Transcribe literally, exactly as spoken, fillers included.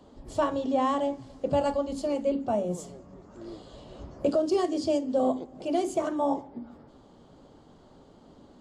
familiare e per la condizione del paese. E continua dicendo che noi siamo